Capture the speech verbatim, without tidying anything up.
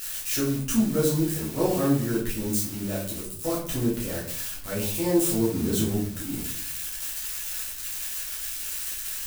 showed two resolute and well-armed Europeans leading that to the fought to impact by a handful of miserable beings.